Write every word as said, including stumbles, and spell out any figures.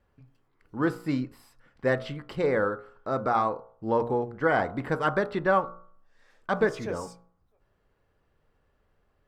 receipts that you care about local drag? Because I bet you don't. I bet it's you just, don't.